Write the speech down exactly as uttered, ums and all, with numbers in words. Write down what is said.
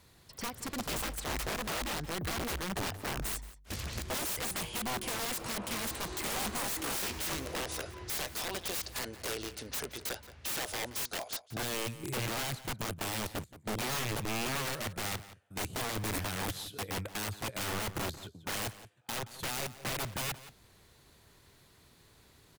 Tactic and Face Extracts are available on third-party ordering platforms. This is the Hidden Killers podcast with Taylor Hoskin, featuring author, psychologist, and daily contributor, Siobhan Scott. The last couple of days have been learning more about the Hillman house and Asa Arapa's wife outside quite a bit.